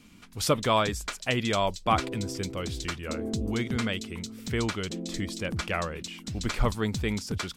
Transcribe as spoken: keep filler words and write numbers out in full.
What's up guys, it's A D R back in the Synthos studio. We're going to be making feel-good two-step garage. We'll be covering things such as